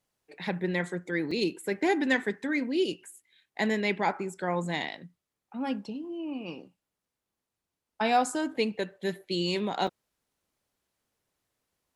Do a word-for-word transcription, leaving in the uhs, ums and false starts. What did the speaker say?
had been there for three weeks. Like, they had been there for three weeks. And then they brought these girls in. I'm like, dang. I also think that the theme of